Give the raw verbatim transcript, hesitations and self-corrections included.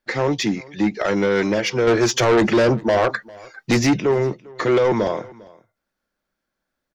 County liegt eine National Historic Landmark, die Siedlung Coloma.